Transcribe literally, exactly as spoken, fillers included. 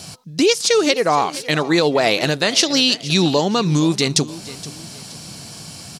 These two hit it off in a real way, and eventually Euloma moved into...